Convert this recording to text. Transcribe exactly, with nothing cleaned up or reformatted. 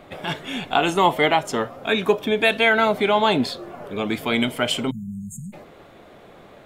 Ah, there's no fear that, sir. I'll go up to my bed there now if you don't mind. I'm going to be fine and fresh with them.